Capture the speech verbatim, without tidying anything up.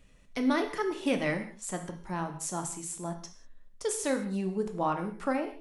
"Am I come hither," said the proud saucy slut, "to serve you with water, pray?"